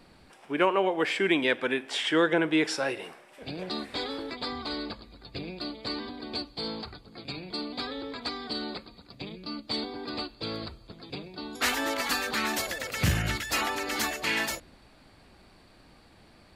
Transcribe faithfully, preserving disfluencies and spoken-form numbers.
We don't know what we're shooting yet, but it's sure gonna be exciting.